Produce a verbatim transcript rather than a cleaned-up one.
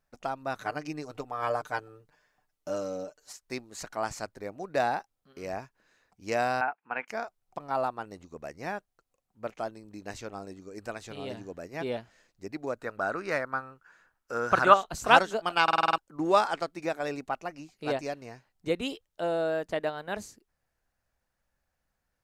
bertambah. Karena gini, untuk mengalahkan uh, tim sekelas Satria Muda, hmm. ya, ya mereka pengalamannya juga banyak, bertanding di nasionalnya juga, internasionalnya iya. juga banyak. Iya. Jadi buat yang baru ya emang uh, harus, harus menambah dua atau tiga kali lipat lagi iya. latihannya. Jadi uh, cadanganers